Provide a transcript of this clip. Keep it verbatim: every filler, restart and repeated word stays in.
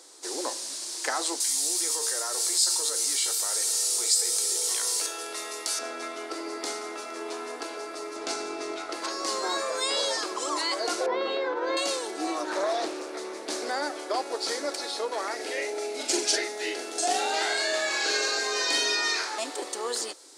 E uno, caso più unico che raro, pensa cosa riesce a fare questa epidemia. Dopo cena ci sono anche i ciuccetti. Niente tosi.